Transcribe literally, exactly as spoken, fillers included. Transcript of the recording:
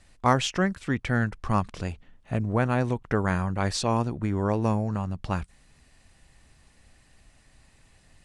Our strength returned promptly, and when I looked around I saw that we were alone on the platform.